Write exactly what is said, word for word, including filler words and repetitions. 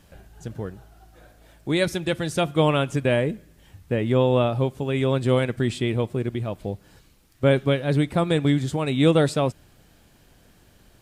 It's important. We have some different stuff going on today that you'll uh, hopefully you'll enjoy and appreciate. Hopefully it'll be helpful. But but as we come in, we just want to yield ourselves